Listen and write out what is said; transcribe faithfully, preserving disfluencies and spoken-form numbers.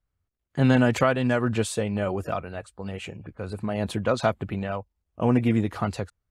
And then I try to never just say no without an explanation, because if my answer does have to be no, I want to give you the context